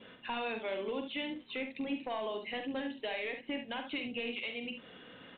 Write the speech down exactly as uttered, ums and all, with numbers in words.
However, Lutjens strictly followed Hitler's directive not to engage enemy